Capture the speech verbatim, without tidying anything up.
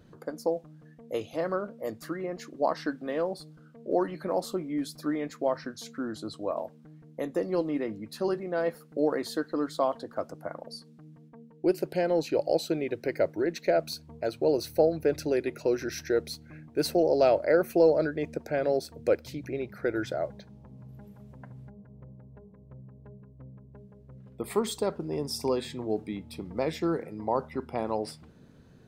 pencil, a hammer, and three inch washered nails, or you can also use three inch washered screws as well. And then you'll need a utility knife or a circular saw to cut the panels. With the panels, you'll also need to pick up ridge caps as well as foam ventilated closure strips. This will allow airflow underneath the panels but keep any critters out. The first step in the installation will be to measure and mark your panels.